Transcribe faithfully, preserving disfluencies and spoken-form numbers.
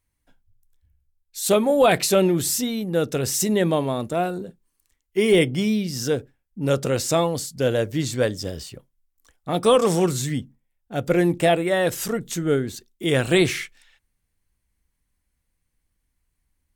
Ce mot actionne aussi notre cinéma mental et aiguise notre sens de la visualisation. Encore aujourd'hui, après une carrière fructueuse et riche